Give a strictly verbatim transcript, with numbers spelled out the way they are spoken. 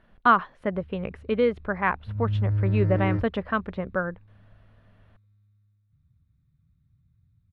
"Ah," said the Phoenix, "it is, perhaps, fortunate for you that I am such a competent bird."